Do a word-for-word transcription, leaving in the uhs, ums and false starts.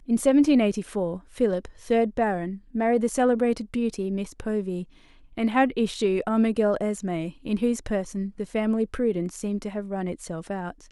In seventeen eighty-four, Philip, third Baron, married the celebrated beauty Miss Povey, and had issue Armigell Esme, in whose person the family prudence seemed to have run itself out.